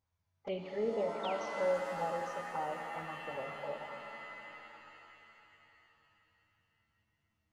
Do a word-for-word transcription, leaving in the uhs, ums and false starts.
They drew their household water supply from a borehole.